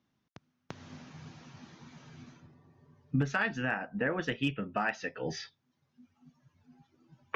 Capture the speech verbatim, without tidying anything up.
Besides that, there was a heap of bicycles.